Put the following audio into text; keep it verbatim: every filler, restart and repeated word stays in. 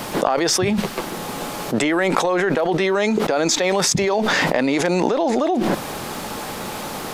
obviously. D-ring closure, double D-ring, done in stainless steel, and even little, little